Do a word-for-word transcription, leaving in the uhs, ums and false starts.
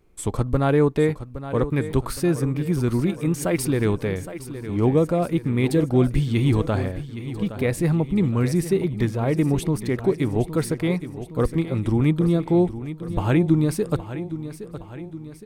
सुखद बना रहे होते और अपने दुख से जिंदगी की जरूरी इनसाइट्स ले रहे होते। योगा का एक मेजर गोल भी यही होता है कि कैसे हम अपनी मर्जी से एक डिजायर्ड इमोशनल स्टेट को इवोक कर सकें और अपनी अंदरूनी दुनिया को बाहरी दुनिया से